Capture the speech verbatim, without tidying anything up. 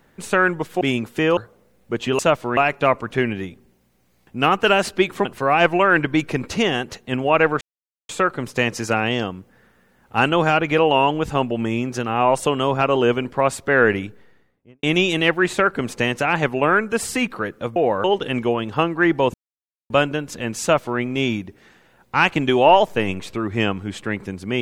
concerned before being filled, but you suffering lacked opportunity. Not that I speak from, for I have learned to be content in whatever circumstances I am. I know how to get along with humble means, and I also know how to live in prosperity. In any and every circumstance, I have learned the secret of war and going hungry, both abundance and suffering need. I can do all things through Him who strengthens me.